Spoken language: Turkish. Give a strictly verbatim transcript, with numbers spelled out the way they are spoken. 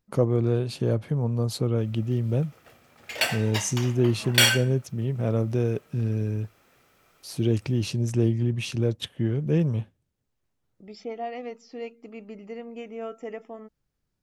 Böyle şey yapayım, ondan sonra gideyim ben. Ee, sizi de işinizden etmeyeyim. Herhalde e, sürekli işinizle ilgili bir şeyler çıkıyor değil mi? Bir şeyler evet sürekli bir bildirim geliyor telefon